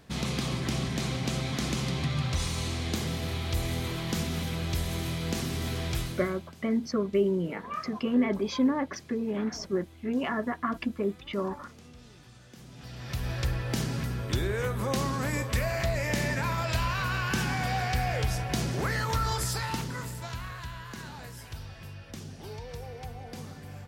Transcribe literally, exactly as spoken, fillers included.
Pittsburgh, Pennsylvania, to gain additional experience with three other architecture. Every day in our lives, we will sacrifice.